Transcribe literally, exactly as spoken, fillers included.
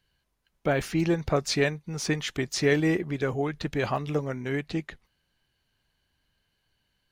Bei vielen Patienten sind spezielle, wiederholte Behandlungen nötig.